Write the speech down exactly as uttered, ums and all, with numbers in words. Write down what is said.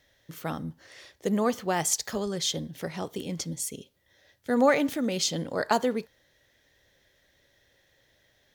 from the Northwest Coalition for Healthy Intimacy. For more information or other re-